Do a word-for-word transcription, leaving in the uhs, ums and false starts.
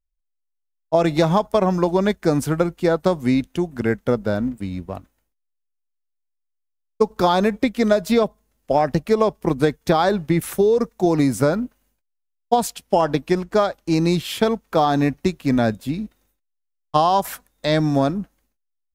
और यहां पर हम लोगों ने कंसिडर किया था we to greater than we one. तो kinetic energy of particle of projectile before collision, first particle का initial kinetic energy half M one